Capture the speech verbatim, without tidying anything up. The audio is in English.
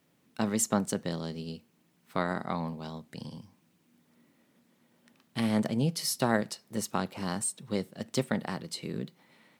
a responsibility for our own well-being. And I need to start this podcast with a different attitude